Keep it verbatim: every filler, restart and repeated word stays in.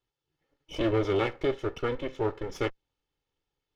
He was elected for twenty-four consecutive